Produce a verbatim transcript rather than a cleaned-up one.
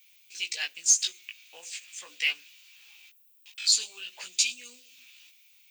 it have been stripped off from them. So we'll continue